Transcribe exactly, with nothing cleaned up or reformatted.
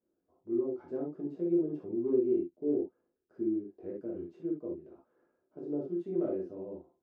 물론 가장 큰 책임은 정부에게 있고 그 대가를 치를 겁니다. 하지만 솔직히 말해서